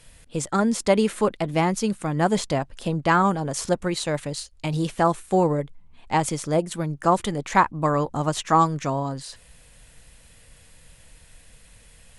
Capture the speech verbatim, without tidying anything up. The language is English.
His unsteady foot advancing for another step came down on a slippery surface, and he fell forward as his legs were engulfed in the trap burrow of a strong jaws.